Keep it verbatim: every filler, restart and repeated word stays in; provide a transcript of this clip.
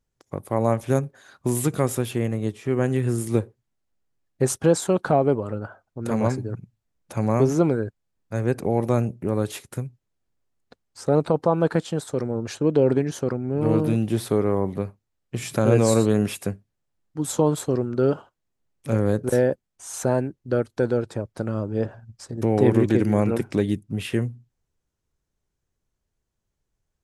fa- falan filan. Hızlı kasa şeyine geçiyor. Bence hızlı. Espresso kahve bu arada. Ondan Tamam. bahsediyorum. Tamam. Hızlı mı dedin? Evet, oradan yola çıktım. Sana toplamda kaçıncı sorum olmuştu bu? Dördüncü sorum mu? Dördüncü soru oldu. Üç tane doğru Evet. bilmiştim. Bu son sorumdu. Evet. Ve sen dörtte dört yaptın abi. Seni Doğru tebrik bir ediyorum. mantıkla gitmişim.